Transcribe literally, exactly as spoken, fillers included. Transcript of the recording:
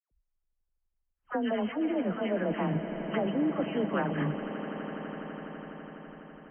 Cuando la sangre dejó de brotar, Galvin cogió su arma.